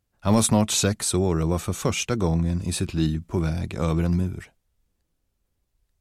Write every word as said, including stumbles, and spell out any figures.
Han var snart sex år och var för första gången i sitt liv på väg över en mur.